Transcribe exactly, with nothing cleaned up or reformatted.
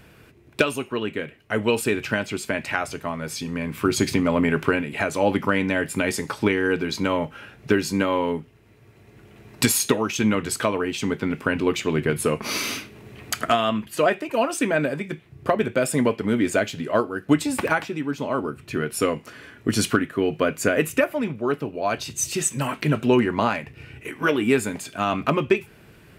Does look really good. I will say the transfer is fantastic on this. I mean, for sixty millimeter print, it has all the grain there. It's nice and clear. There's no, there's no distortion, no discoloration within the print. It looks really good. So, um, so I think honestly, man, I think the, probably the best thing about the movie is actually the artwork, which is actually the original artwork to it. So, which is pretty cool. But uh, it's definitely worth a watch. It's just not gonna blow your mind. It really isn't. Um, I'm a big